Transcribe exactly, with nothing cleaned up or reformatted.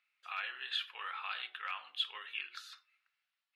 Irish for high grounds or hills.